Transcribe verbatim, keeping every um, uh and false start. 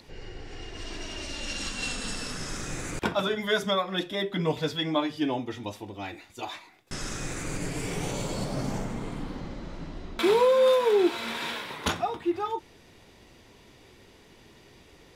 Also irgendwie ist mir noch nicht gelb genug, deswegen mache ich hier noch ein bisschen was von rein. So. Uh, okidoki.